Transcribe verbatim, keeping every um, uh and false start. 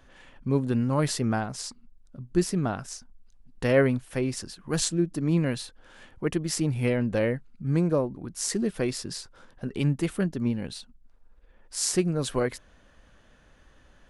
moved a noisy mass, a busy mass. Daring faces, resolute demeanours were to be seen here and there, mingled with silly faces and indifferent demeanours. Signals were ex